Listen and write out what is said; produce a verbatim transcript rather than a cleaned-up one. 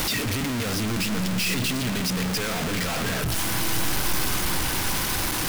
Vladimir Zivojinović étudie le métier d'acteur à Belgrade.